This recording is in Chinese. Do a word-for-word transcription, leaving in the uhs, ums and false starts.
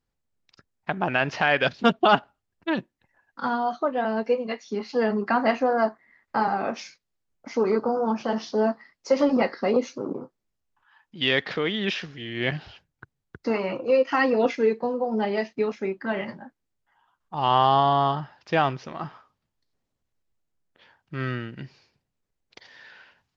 还蛮难猜的。啊，或者给你个提示，你刚才说的呃属属于公共设施，其实也可以属于。也可以属于对，因为它有属于公共的，也有属于个人的。啊，这样子吗？嗯，